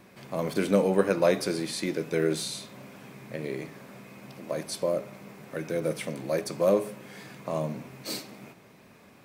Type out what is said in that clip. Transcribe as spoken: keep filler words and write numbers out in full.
Um, if there's no overhead lights, as you see that there's a light spot right there, that's from the lights above. Um,